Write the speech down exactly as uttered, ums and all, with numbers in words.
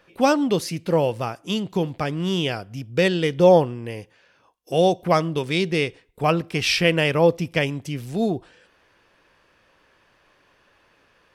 Quando si trova in compagnia di belle donne o quando vede qualche scena erotica in tivù,